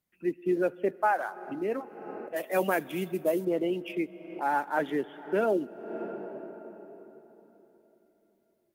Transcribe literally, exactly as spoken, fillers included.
precisa separar. Primeiro, é uma dívida inerente à, à gestão